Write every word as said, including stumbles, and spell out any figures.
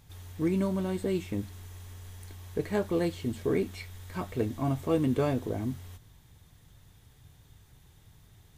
Renormalization. The calculations for each coupling on a Feynman diagram